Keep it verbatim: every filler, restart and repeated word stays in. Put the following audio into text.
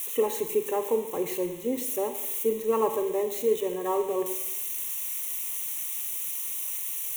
classificar com paisatgista dins de la tendència general del